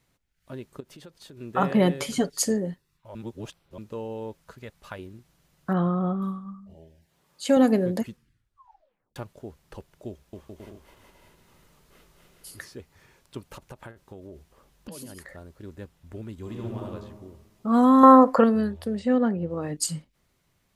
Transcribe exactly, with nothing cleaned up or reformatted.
아니 그 티셔츠인데 아, 그냥 티셔츠. 어, 뭐 옷이 좀 더 크게 파인. 아, 어, 그 시원하겠는데? 귀찮고 덥고 이제 좀 답답할 거고 뻔히 하니까는. 그리고 내 몸에 열이 너무 많아가지고 아, 그러면 좀 어, 시원하게 입어야지.